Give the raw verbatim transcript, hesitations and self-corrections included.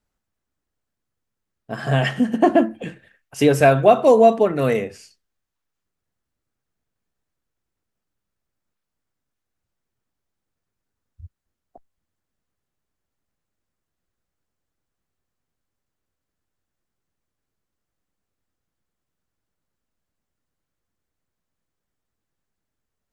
Ajá. Sí, o sea, guapo, guapo no es.